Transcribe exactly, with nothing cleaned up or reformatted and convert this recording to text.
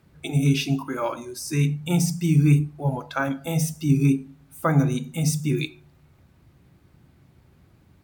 In Haitian Creole, you say inspire. One more time, inspire. Finally, inspire.